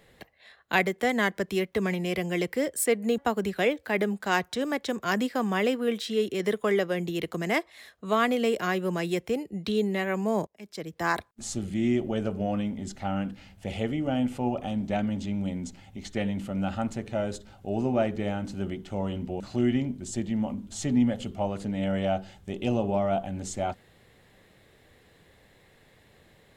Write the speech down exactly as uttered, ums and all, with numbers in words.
அடுத்த நாற்பத்தி எட்டு மணி நேரங்களுக்கு சிட்னி பகுதிகள் கடும் காற்று மற்றும் அதிக மழை வீழ்ச்சியை எதிர்கொள்ள வேண்டியிருக்கும் என வானிலை ஆய்வு மையத்தின் டீன் நெரமோ எச்சரித்தார். Severe weather warning is current for heavy rainfall and damaging winds extending from the Hunter Coast all the way down to the Victorian border, including the Sydney, Sydney metropolitan area, the Illawarra and the South.